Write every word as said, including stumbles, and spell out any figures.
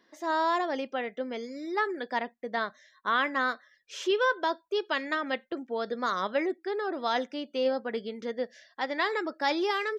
சார வழிபடட்டும், எல்லாம் கரெக்டு தான். ஆனா சிவபக்தி பண்ணா மட்டும் போதுமா? அவளுக்குன்னு ஒரு வாழ்க்கை தேவைப்படுகின்றது. அதனால் நம்ம கல்யாணம்